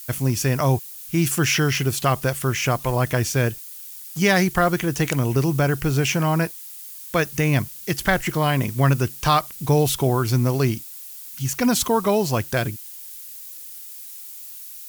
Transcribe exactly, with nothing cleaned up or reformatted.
definitely saying, oh, he for sure should have stopped that first shot. But like I said, yeah, he probably could have taken a little better position on it. But damn, it's Patrik Laine, one of the top goal scorers in the league. He's going to score goals like that.